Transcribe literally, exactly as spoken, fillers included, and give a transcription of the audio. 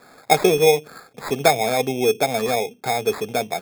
啊，所以说咸蛋黄要入味，当然要它的咸蛋白